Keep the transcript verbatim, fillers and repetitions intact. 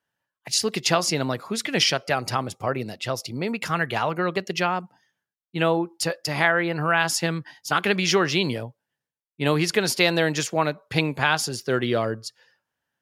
I just look at Chelsea and I'm like, who's going to shut down Thomas Partey in that Chelsea team? Maybe Conor Gallagher will get the job, you know, to, to harry and harass him. It's not going to be Jorginho. You know, he's going to stand there and just want to ping passes thirty yards.